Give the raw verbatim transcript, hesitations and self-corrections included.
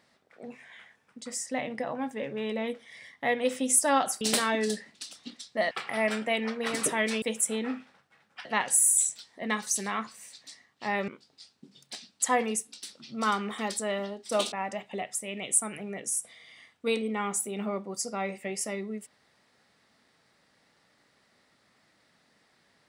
just let him get on with it, really. Um, if he starts, we know that um, then me and Tony fit in. That's enough's enough. Um, Tony's mum had a dog that had epilepsy, and it's something that's really nasty and horrible to go through, so we've